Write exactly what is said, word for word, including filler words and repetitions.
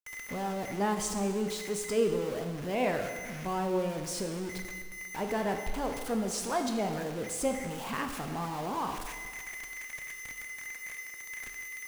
Well, at last I reached the stable, and there, by way of salute, I got a pelt from a sledgehammer that sent me half a mile off.